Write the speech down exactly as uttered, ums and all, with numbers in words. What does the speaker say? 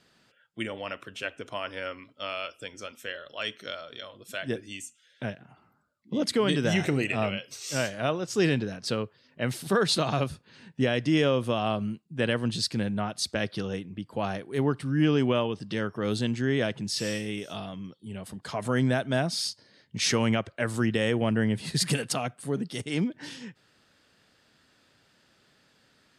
we don't want to project upon him uh, things unfair, like uh, you know the fact yeah. that he's. Uh, well, let's go into that. You can lead into um, it. All right, uh, let's lead into that. So, and first off, the idea of um, that everyone's just going to not speculate and be quiet. It worked really well with the Derrick Rose injury. I can say, um, you know, from covering that mess and showing up every day, wondering if he was going to talk before the game.